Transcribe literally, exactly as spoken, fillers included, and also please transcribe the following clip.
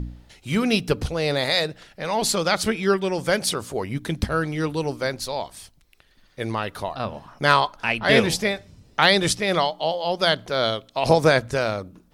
You need to plan ahead, and also that's what your little vents are for. You can turn your little vents off in my car. Oh, now I, do. I understand. I understand all, all, all that. Uh, all that uh,